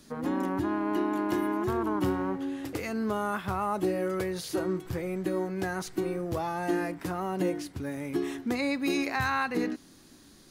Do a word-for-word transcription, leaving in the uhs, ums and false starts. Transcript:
In my heart there is some pain. Don't ask me why, I can't explain. Maybe I did